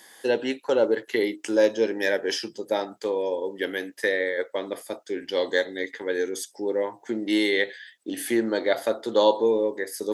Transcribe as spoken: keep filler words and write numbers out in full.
Da piccola perché Heath Ledger mi era piaciuto tanto, ovviamente, quando ha fatto il Joker nel Cavaliere Oscuro, quindi il film che ha fatto dopo, che è stato